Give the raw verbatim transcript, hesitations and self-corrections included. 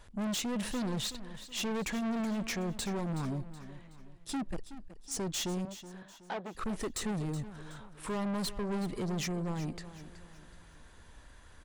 When she had finished, she returned the miniature to Ramon. "Keep it," said she. "I bequeath it to you, for I must believe it is your right."